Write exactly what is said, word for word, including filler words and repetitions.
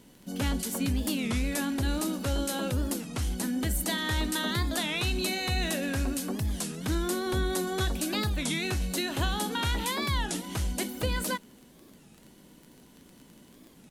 Can't you see me here? I'm overload, and this time I blame you. Mm, looking out for you to hold my hand. It feels like